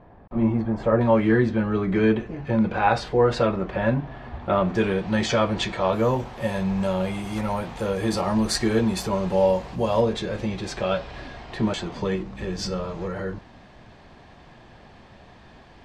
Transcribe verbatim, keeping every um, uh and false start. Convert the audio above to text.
I mean, he's been starting all year. He's been really good yeah. in the past for us out of the pen. Um, did a nice job in Chicago, and uh, he, you know, it, the, his arm looks good, and he's throwing the ball well. It, I think he just got too much of the plate, is uh, what I heard.